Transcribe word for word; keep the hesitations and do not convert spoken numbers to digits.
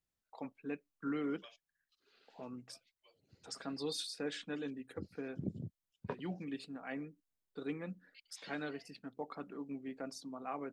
komplett blöd. Und das kann so sehr schnell in die Köpfe der Jugendlichen eindringen, dass keiner richtig mehr Bock hat, irgendwie ganz normal arbeiten